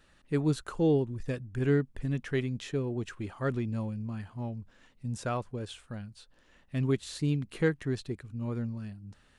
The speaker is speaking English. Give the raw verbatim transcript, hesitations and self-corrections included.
It was cold with that bitter, penetrating chill which we hardly know in my home in southwest France, and which seemed characteristic of northern lands.